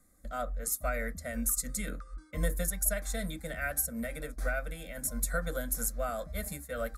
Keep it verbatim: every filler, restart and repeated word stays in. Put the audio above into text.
up as fire tends to do. In the physics section, you can add some negative gravity and some turbulence as well if you feel like